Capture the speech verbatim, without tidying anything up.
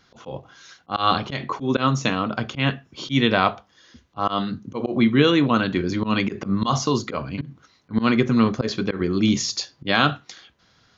for. Uh, I can't cool down sound. I can't heat it up. Um, but what we really want to do is we want to get the muscles going, and we want to get them to a place where they're released. Yeah.